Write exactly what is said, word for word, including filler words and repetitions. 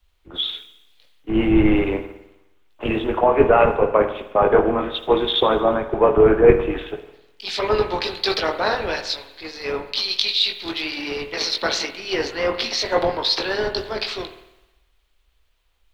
E eles me convidaram para participar de algumas exposições lá na incubadora de artista. E falando um pouquinho do teu trabalho, Edson, quer dizer, o que, que tipo de, dessas parcerias, né? O que, que você acabou mostrando, como é que foi?